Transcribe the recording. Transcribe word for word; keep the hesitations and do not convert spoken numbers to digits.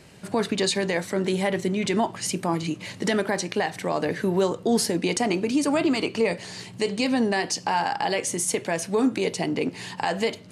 Of course, we just heard there from the head of the New Democracy Party, the Democratic Left, rather, who will also be attending. But he's already made it clear that given that uh, Alexis Tsipras won't be attending, uh, that